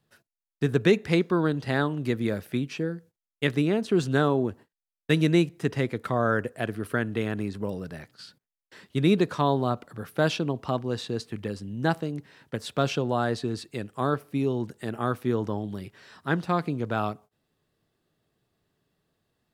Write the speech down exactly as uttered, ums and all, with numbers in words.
Did the big paper in town give you a feature? If the answer is no, then you need to take a card out of your friend Danny's Rolodex. You need to call up a professional publicist who does nothing but specializes in our field and our field only. I'm talking about